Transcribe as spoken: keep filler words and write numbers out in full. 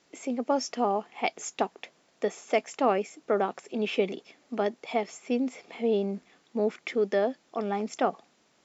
Singapore store had stocked the sex toys products initially but have since been moved to the online store.